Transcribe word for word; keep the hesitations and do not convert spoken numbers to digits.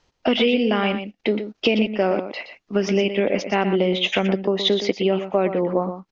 A rail line to Connecticut was later established from the coastal city of Cordova.